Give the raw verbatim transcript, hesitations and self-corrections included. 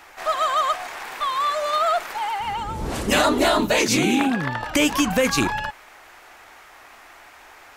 Yum, yum, veggie. Take it, veggie.